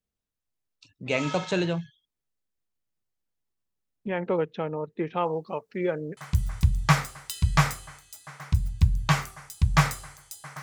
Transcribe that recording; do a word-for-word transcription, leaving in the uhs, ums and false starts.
गैंगटॉक चले जाओ। गैंगटॉक अच्छा नॉर्थ ईस्ट, हाँ वो काफी